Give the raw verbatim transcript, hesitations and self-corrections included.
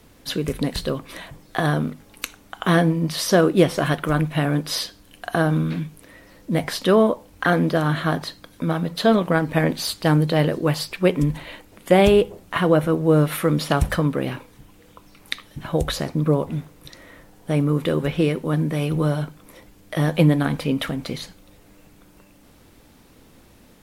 So we lived next door. Um, and so, yes, I had grandparents um, next door, and I had my maternal grandparents down the dale at West Whitton. They, however, were from South Cumbria, Hawkshead and Broughton. They moved over here when they were uh, in the nineteen twenties.